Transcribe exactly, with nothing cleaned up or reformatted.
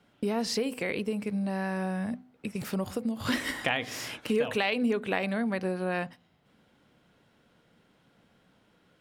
Ja, zeker. Ik denk, een, uh, ik denk vanochtend nog. Kijk. heel klein, heel klein hoor. Maar er, uh,